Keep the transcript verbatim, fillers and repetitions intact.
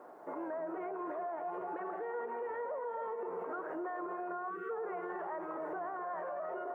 منها من غير كاس دخنا من عمر الأنفاس